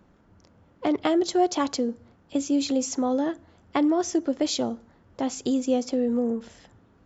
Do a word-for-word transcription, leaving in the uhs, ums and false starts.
An amateur tattoo is usually smaller and more superficial, thus easier to remove.